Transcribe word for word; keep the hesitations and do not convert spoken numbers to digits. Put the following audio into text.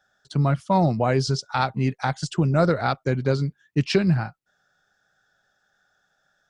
to my phone? Why does this app need access to another app that it doesn't, it shouldn't have?